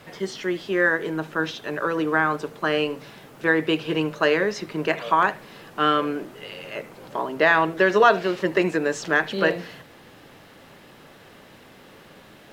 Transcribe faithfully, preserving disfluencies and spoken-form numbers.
History here in the first and early rounds of playing very big hitting players who can get hot, um, falling down. There's a lot of different things in this match, yeah. but